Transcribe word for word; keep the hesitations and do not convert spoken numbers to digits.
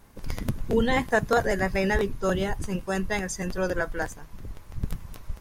Una estatua de la reina Victoria se encuentra en el centro de la plaza.